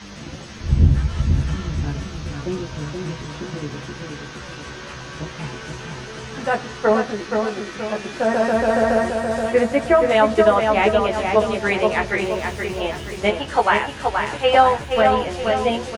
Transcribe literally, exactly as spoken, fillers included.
Ezekiel failed to develop gagging and difficulty breathing after eating after eating. Then he collapsed. Pale, sweaty, and sweating.